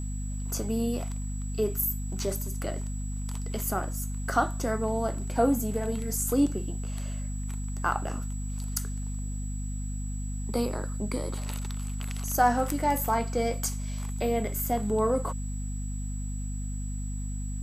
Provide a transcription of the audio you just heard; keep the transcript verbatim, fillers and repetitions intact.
to me, it's just as good. It's not as comfortable and cozy, but I mean, you're sleeping. I don't know. They are good. So I hope you guys liked it, and send more recordings.